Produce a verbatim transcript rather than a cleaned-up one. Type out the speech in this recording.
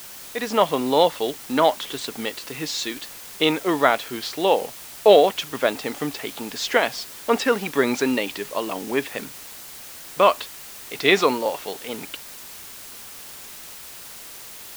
It is not unlawful not to submit to his suit in Uradhus law, or to prevent him from taking distress until he brings a native along with him. But it is unlawful in